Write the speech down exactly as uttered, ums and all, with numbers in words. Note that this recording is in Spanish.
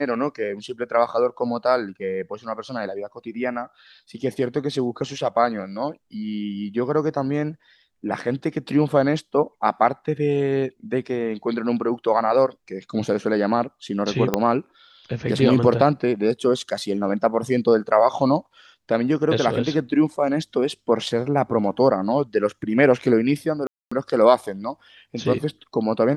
¿no? Que un simple trabajador como tal, que pues una persona de la vida cotidiana, sí que es cierto que se busca sus apaños, ¿no? Y yo creo que también la gente que triunfa en esto, aparte de, de que encuentren un producto ganador, que es como se le suele llamar, si no sí, recuerdo mal, que es muy importante, de hecho es casi el noventa por ciento del trabajo, ¿no? También yo creo Eso que la gente es. que triunfa en esto es por ser la promotora, ¿no? De los primeros que lo inician, de los primeros que lo hacen, ¿no? Entonces, sí. como también